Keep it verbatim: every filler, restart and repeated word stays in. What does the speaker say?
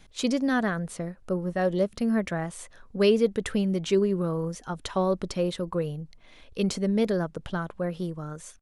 She did not answer, but without lifting her dress, waded between the dewy rows of tall potato green, into the middle of the plot where he was.